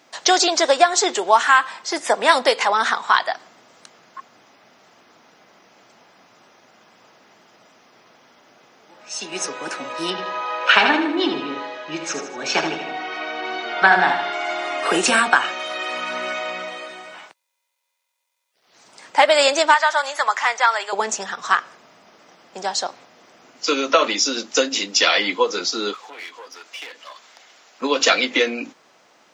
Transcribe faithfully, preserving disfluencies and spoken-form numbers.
究竟这个央视主播哈是怎么样对台湾喊话的？系与祖国统一，台湾的命运与祖国相连。妈妈，回家吧。台北的严进发教授，您怎么看这样的一个温情喊话？严教授，这个到底是真情假意，或者是会或者骗哦？如果讲一边